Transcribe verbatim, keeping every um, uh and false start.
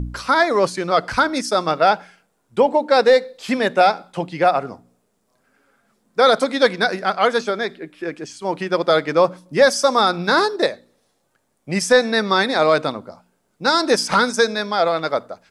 カイロスというのは神様がどこかで決めた時があるの。だから時々、あるでしょうね、質問を聞いたことあるけど、イエス様はなんでにせんねんまえに現れたのか、なんでさんぜんねんまえ現れなかった、